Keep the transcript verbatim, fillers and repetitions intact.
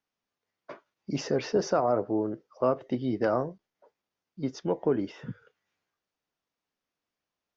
Isers-as aɣerbun ɣef tgida, yettmuqqul-it.